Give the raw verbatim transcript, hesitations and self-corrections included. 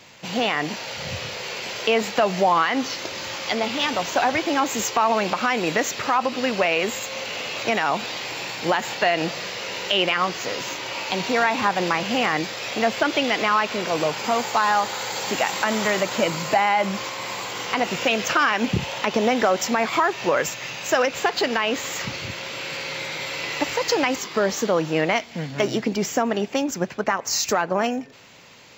hand is the wand and the handle, so everything else is following behind me. This probably weighs, you know, less than eight ounces. And here I have in my hand, you know, something that now I can go low profile to get under the kids' beds. And at the same time, I can then go to my hard floors. So it's such a nice, it's such a nice versatile unit mm-hmm. that you can do so many things with without struggling.